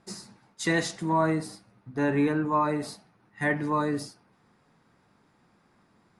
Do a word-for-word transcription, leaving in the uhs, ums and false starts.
chest voice, the real voice, head voice.